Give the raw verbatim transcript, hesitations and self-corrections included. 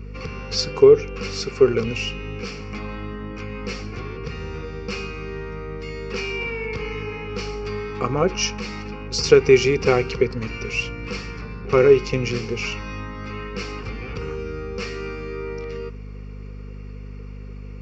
skor sıfırlanır. Amaç, stratejiyi takip etmektir. Para ikincildir.